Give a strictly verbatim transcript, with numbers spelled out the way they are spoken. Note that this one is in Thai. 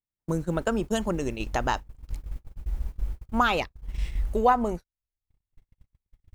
มึงคือมันก็มีเพื่อนคนอื่นอีกแต่แบบไม่อ่ะกูว่ามึง